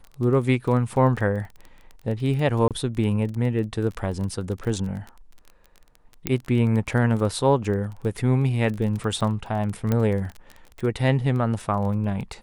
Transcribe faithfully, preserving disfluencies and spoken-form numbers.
Ludovico informed her that he had hopes of being admitted to the presence of the prisoner. It being the turn of a soldier, with whom he had been for some time familiar, to attend him on the following night.